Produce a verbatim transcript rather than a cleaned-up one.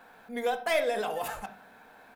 เนื้อเต้นเลยเหรอวะ